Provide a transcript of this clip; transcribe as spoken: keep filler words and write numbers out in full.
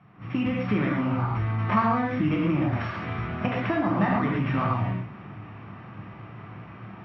Heated steering wheel. Power heated mirrors. External memory control.